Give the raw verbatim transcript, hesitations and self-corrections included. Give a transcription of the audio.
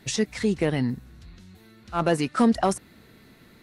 Kriegerin. Aber sie kommt aus